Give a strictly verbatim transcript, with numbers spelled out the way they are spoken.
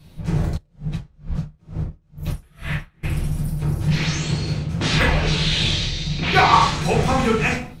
ผมภาพยนตร์แอค